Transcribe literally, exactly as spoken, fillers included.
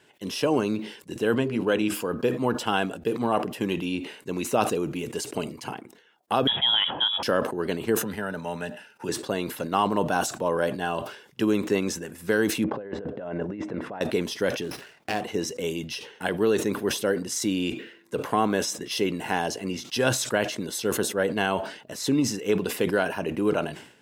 and showing that they're maybe ready for a bit more time, a bit more opportunity than we thought they would be at this point in time. Obviously, Sharp, who we're going to hear from here in a moment, who is playing phenomenal basketball right now, doing things that very few players have done, at least in five-game stretches at his age. I really think we're starting to see the promise that Shaedon has, and he's just scratching the surface right now. As soon as he's able to figure out how to do it on a